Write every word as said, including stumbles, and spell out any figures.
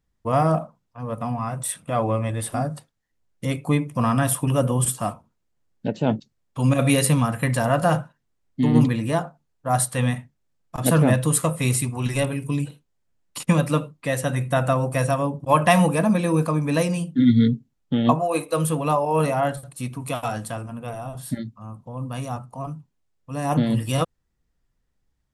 वह मैं बताऊं आज क्या हुआ मेरे साथ। एक कोई पुराना स्कूल का दोस्त था। अच्छा। तो मैं अभी ऐसे मार्केट जा रहा था, तो वो हम्म। मिल गया रास्ते में। अब सर अच्छा। मैं तो उसका फेस ही भूल गया बिल्कुल ही कि मतलब कैसा दिखता था वो, कैसा वो, बहुत टाइम हो गया ना मिले हुए, कभी मिला ही नहीं। हम्म। हम्म। अब हम्म। वो एकदम से बोला, और यार जीतू क्या हाल चाल। मैंने कहा यार हम्म। "हाँ, कौन भाई, आप कौन"। बोला यार भूल हम्म। गया।